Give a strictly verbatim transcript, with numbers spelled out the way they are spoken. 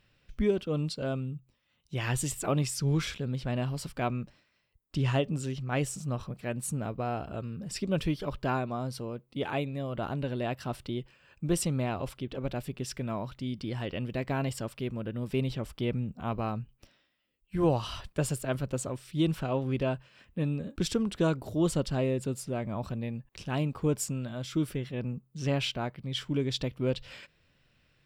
spürt und ähm, ja, es ist jetzt auch nicht so schlimm. Ich meine, Hausaufgaben, die halten sich meistens noch in Grenzen, aber ähm, es gibt natürlich auch da immer so die eine oder andere Lehrkraft, die ein bisschen mehr aufgibt, aber dafür gibt es genau auch die, die halt entweder gar nichts aufgeben oder nur wenig aufgeben, aber joa, das ist einfach, dass auf jeden Fall auch wieder ein bestimmter großer Teil sozusagen auch in den kleinen, kurzen äh, Schulferien sehr stark in die Schule gesteckt wird.